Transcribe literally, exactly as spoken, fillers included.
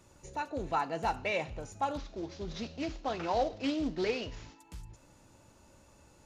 Está com vagas abertas para os cursos de espanhol e inglês.